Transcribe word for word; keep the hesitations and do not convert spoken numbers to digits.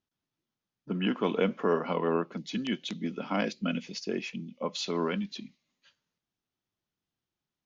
The Mughal emperor, however, continued to be the highest manifestation of sovereignty.